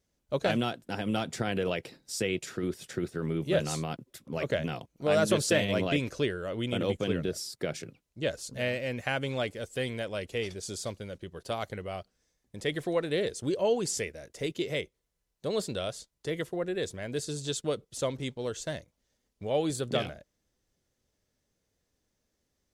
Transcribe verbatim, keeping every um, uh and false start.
Okay. I'm not, I'm not trying to like say truth, truth or movement. Yes. I'm not like, okay. no. Well, I'm that's what I'm saying. Like, like being clear. We need an to be open clear discussion. Yes. And, and having like a thing that like, hey, this is something that people are talking about and take it for what it is. We always say that. Take it. Hey, don't listen to us. Take it for what it is, man. This is just what some people are saying. We always have done yeah. that.